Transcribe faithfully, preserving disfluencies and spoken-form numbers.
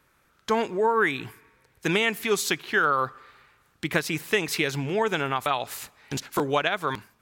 Don't worry. The man feels secure because he thinks he has more than enough wealth for whatever.